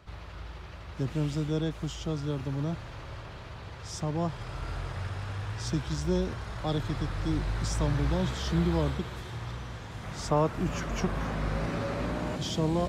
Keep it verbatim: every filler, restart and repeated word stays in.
Depremzedelere koşacağız yardımına. Sabah sekizde hareket etti İstanbul'dan. Şimdi vardık. Saat üç buçuk. İnşallah